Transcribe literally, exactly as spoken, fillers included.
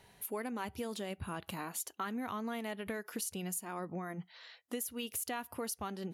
For the My P L J podcast, I'm your online editor, Christina Sauerborn. This week, staff correspondent